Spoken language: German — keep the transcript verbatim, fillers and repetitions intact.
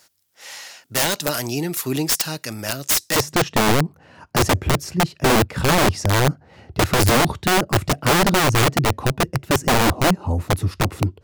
Bert war an jenem Frühlingstag im März bester Stimmung, als er plötzlich einen Kranich sah, der versuchte, auf der anderen Seite der Koppel etwas in den Heuhaufen zu stopfen.